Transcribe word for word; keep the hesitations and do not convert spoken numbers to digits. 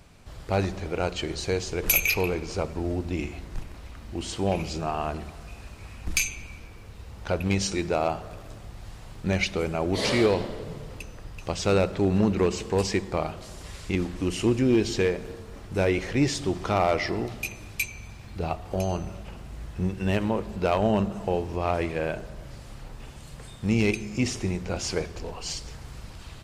Pazite, braćo i sestre, kad čovjek zabludi u svom znanju, kad misli da nešto je naučio, pa sada tu mudrost prosipa i usuđuje se da i Hristu kažu da on ne mo, da on ovaj nije istinita svetlost.